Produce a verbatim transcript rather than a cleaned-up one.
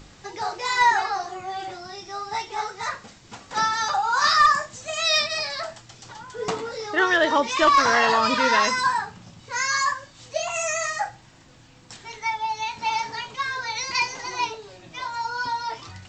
Go, go! Wiggle, wiggle, wiggle, go! Oh, oh, they don't really hold still for very long, do they?